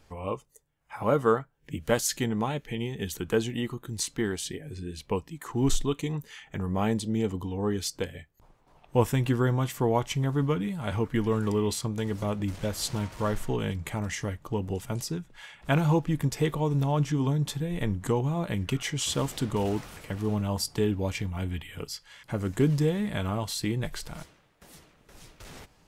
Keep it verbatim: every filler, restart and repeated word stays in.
of. However, the best skin in my opinion is the Desert Eagle Conspiracy, as it is both the coolest looking and reminds me of a glorious day. Well, thank you very much for watching, everybody. I hope you learned a little something about the best sniper rifle in Counter-Strike Global Offensive, and I hope you can take all the knowledge you learned today and go out and get yourself to gold like everyone else did watching my videos. Have a good day, and I'll see you next time.